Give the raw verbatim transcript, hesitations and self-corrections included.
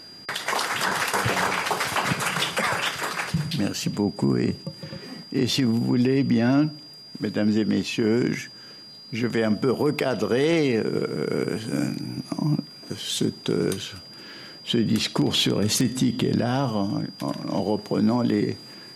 Merci beaucoup. Et, et si vous voulez bien, mesdames et messieurs, je, je vais un peu recadrer euh, cette, ce discours sur l'esthétique et l'art en, en reprenant les,